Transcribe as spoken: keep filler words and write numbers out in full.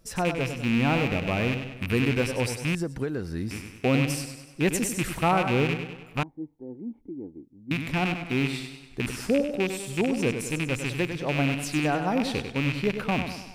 ist halt das Geniale dabei, wenn du das aus dieser Brille siehst. Und jetzt ist die Frage, was ist der richtige Weg? Wie kann ich den Fokus so setzen, dass ich wirklich auch meine Ziele erreiche? Und hier kommt's.